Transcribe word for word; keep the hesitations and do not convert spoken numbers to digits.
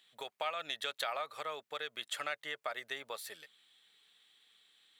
ଗୋପାଳ ନିଜ ଚାଳଘର ଉପରେ ବିଛଣାଟିଏ ପାରିଦେଇ ବସିଲେ।